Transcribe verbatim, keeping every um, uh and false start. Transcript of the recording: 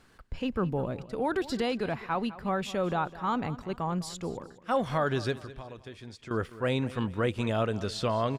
Paperboy. To order today, go to howie car show dot com and click on store. How hard is it for politicians to refrain from breaking out into song?